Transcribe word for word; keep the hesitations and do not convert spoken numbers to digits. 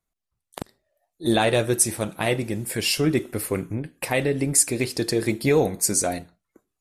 Leider wird sie von einigen für schuldig befunden, keine linksgerichtete Regierung zu sein.